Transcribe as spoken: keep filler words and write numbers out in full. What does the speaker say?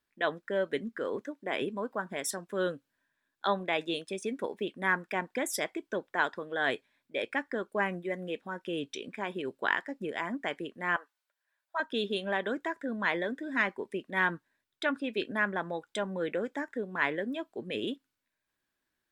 động cơ vĩnh cửu thúc đẩy mối quan hệ song phương. Ông đại diện cho chính phủ Việt Nam cam kết sẽ tiếp tục tạo thuận lợi để các cơ quan doanh nghiệp Hoa Kỳ triển khai hiệu quả các dự án tại Việt Nam. Hoa Kỳ hiện là đối tác thương mại lớn thứ hai của Việt Nam, trong khi Việt Nam là một trong mười đối tác thương mại lớn nhất của Mỹ.